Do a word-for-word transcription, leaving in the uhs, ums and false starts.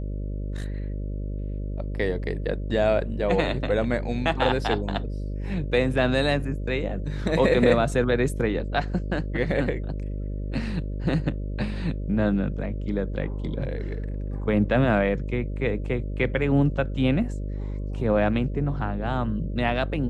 Ok, ok, ya, ya, ya voy. Espérame un par de segundos. Pensando en las estrellas. O que me va a hacer ver estrellas. No, no, tranquilo, tranquilo. Cuéntame a ver qué, qué, qué, qué pregunta tienes que obviamente nos haga, me haga pensar.